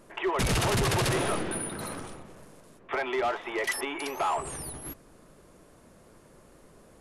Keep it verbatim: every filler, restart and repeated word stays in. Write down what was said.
Secured. Hold your position. Friendly R C X D inbound.